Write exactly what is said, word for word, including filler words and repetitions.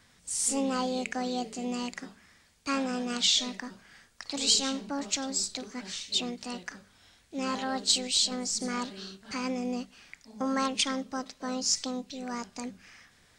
Syna Jego jedynego, Pana naszego, który się począł z Ducha Świętego, narodził się z Maryi Panny, umęczon pod Pońskim Piłatem,